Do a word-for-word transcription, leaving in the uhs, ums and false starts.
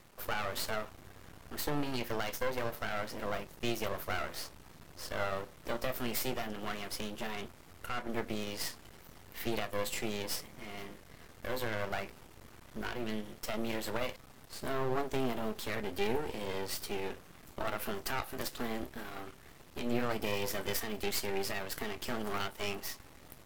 flowers. So I'm assuming if it likes those yellow flowers, it'll like these yellow flowers. So they'll definitely see that in the morning. I'm seeing giant carpenter bees feed at those trees, and those are like not even ten meters away. So one thing I don't care to do is to water from the top for this plant. Um, in the early days of this honeydew series, I was kind of killing a lot of things,